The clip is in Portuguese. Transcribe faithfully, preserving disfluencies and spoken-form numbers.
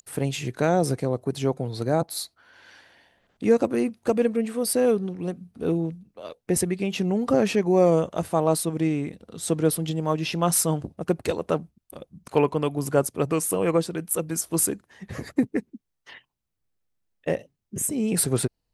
frente de casa, que ela cuida de alguns gatos. E eu acabei, acabei lembrando de você. Eu, não lem- eu, ah, percebi que a gente nunca chegou a, a falar sobre, sobre o assunto de animal de estimação. Até porque ela tá ah, colocando alguns gatos para adoção e eu gostaria de saber se você. É, sim, se você